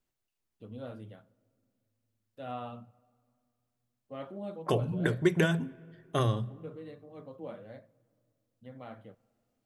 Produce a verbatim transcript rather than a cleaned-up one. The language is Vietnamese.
kiểu như là gì nhỉ? Ờ, và cũng hơi có tuổi Cũng rồi được ấy. biết đến. Ờ. Cũng được biết đến, cũng hơi có tuổi đấy, nhưng mà kiểu